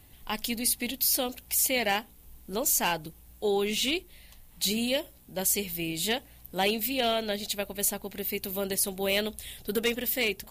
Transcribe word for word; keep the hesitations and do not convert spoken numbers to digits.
aqui do Espírito Santo, que será lançado hoje, dia da cerveja, lá em Viana. A gente vai conversar com o prefeito Wanderson Bueno. Tudo bem, prefeito?